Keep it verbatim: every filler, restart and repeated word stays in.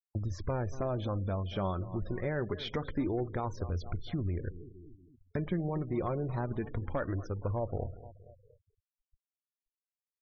The spy saw Jean Valjean with an air which struck the old gossip as peculiar, entering one of the uninhabited compartments of the hovel.